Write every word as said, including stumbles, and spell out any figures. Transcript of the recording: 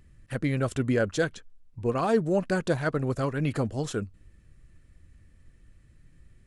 happy enough to be abject, but I want that to happen without any compulsion.